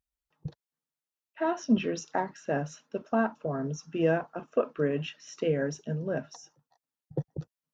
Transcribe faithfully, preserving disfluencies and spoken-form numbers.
Passengers access the platforms via a footbridge, stairs and lifts.